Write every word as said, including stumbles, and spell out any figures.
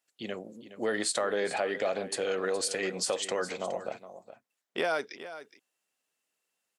you know, where you started, how you got into real estate and self-storage and all of that. Yeah, yeah.